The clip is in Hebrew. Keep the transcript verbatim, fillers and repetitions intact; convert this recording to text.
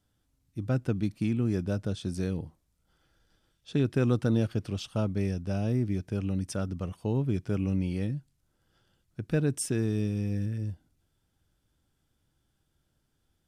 איבדת בי כאילו ידעת שזהו. שיותר לא תניח את ראשך בידיי, ויותר לא נצעד ברחוב, ויותר לא נהיה. ופרץ... אה...